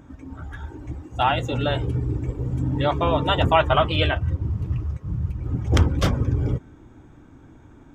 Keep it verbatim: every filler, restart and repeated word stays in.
ซ้ายสุดเลยเดี๋ยวเขาน่าจะซอยสารพีแหละ